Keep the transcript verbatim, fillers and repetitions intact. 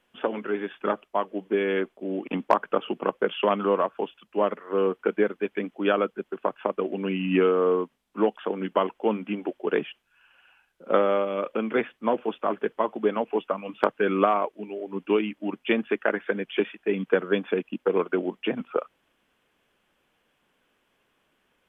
S-au înregistrat pagube cu impact asupra persoanelor, a fost doar căderi de tencuială de pe fațada unui bloc sau unui balcon din București. În rest, n-au fost alte pagube, n-au fost anunțate la unu unu doi urgențe care să necesite intervenția echipelor de urgență.